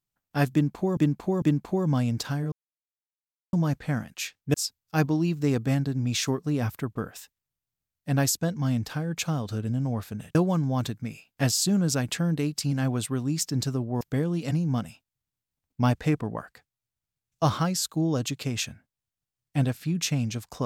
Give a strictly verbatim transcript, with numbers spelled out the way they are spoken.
I've been poor, been poor, been poor my entire life. My parents, I believe they abandoned me shortly after birth, and I spent my entire childhood in an orphanage. No one wanted me. As soon as I turned eighteen, I was released into the world. Barely any money, my paperwork, a high school education, and a few change of clothes.